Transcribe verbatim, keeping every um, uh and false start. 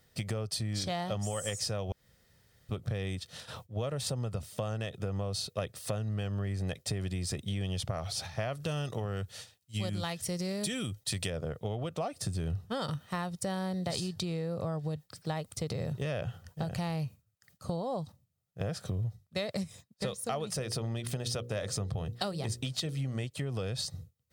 could go to Chefs. a more Excel book page. What are some of the fun, the most like fun memories and activities that you and your spouse have done or you would like to do do together or would like to do? Huh. Have done that you do or would like to do. Yeah. yeah. Okay. Cool. That's cool. There, so, so I would say, so when we finish up that excellent point. Oh, yeah. Is each of you make your list